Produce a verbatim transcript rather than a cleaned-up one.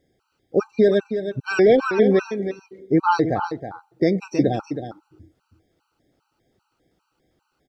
Und ihre Talente im Alltag. Denkt dran.